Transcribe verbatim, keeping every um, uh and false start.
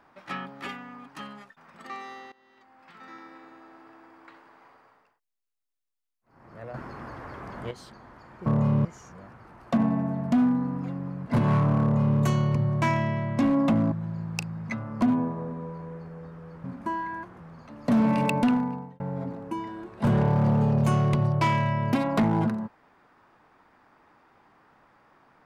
Hello? Yes? Yes. Yeah.